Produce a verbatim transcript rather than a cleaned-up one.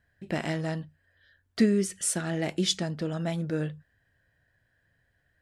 ellen, tűz száll le Istentől a mennyből,